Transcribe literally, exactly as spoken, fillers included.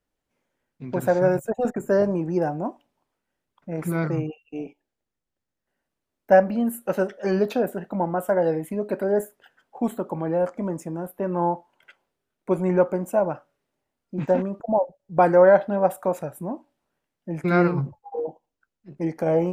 pues Interesante. agradecerles que estén en mi vida, ¿no? Claro, Este, también, o sea, el hecho de ser como más agradecido, que tal vez justo como la edad que mencionaste, no, pues ni lo pensaba. Y también como valorar nuevas cosas, ¿no? El claro. tiempo, el cariño.